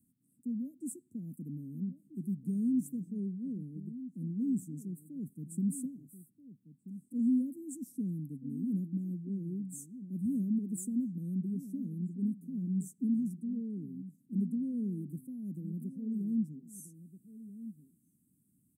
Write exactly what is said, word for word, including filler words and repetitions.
For what does it profit a man if he gains the whole world and loses or forfeits himself? For whoever is ashamed of me and of my words, of him will the Son of Man be ashamed when he comes in his glory, and the glory of the Father and of the holy angels.